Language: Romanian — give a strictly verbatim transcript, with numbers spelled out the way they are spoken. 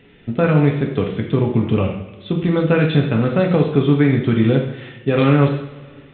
Suplimentarea unui sector, sectorul cultural. Suplimentare ce înseamnă? Înseamnă că au scăzut veniturile, iar la noi au